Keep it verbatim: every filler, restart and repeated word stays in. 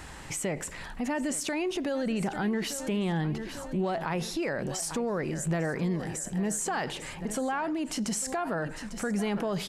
Six, I've had this strange ability to understand what I hear, the stories that are in this. And as such, it's allowed me to discover, for example,